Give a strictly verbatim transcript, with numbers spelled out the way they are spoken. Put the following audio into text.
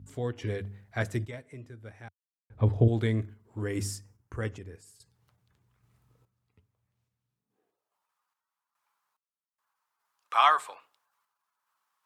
fortunate as to get into the habit of holding race prejudice. Powerful.